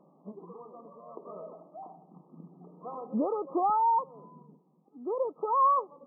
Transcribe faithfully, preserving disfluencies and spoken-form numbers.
Get it, Chad! Get it, Chad!